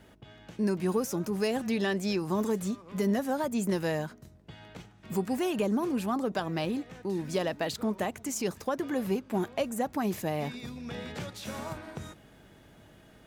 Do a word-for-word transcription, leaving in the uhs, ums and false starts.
Nos bureaux sont ouverts du lundi au vendredi de neuf heures à dix-neuf heures. Vous pouvez également nous joindre par mail ou via la page contact sur w w w point exa point f r.